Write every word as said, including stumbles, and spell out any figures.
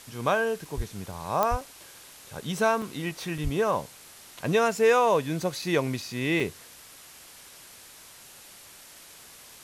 주말 듣고 계십니다. 자, 이삼일칠 님이요. 안녕하세요. 윤석씨, 영미씨.